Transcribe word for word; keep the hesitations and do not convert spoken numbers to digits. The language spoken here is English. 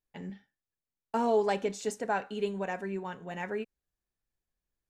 Oh, like it's just about eating whatever you want whenever you